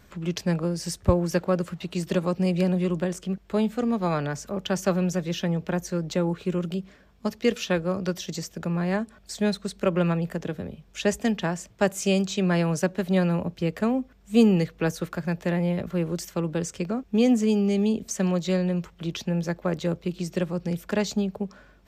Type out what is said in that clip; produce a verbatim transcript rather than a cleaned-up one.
Publicznego Zespołu Zakładów Opieki Zdrowotnej w Janowie Lubelskim poinformowała nas o czasowym zawieszeniu pracy oddziału chirurgii od pierwszego do trzydziestego maja w związku z problemami kadrowymi. Przez ten czas pacjenci mają zapewnioną opiekę w innych placówkach na terenie województwa lubelskiego, między innymi w samodzielnym publicznym Zakładzie Opieki Zdrowotnej w Kraśniku,